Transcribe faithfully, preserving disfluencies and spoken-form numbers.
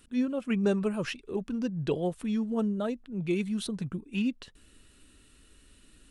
Do you not remember how she opened the door for you one night and gave you something to eat?